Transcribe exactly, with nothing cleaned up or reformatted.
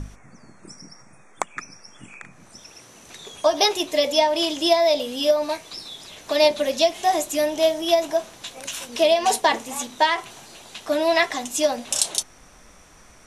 Hoy veintitrés de abril, Día del Idioma, con el proyecto Gestión de Riesgo, queremos participar con una canción.